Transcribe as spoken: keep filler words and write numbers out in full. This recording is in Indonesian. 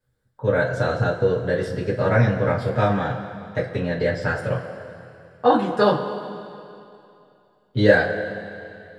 Kurang, salah satu dari sedikit orang yang kurang suka sama actingnya Dian Sastro. Oh gitu. Iya,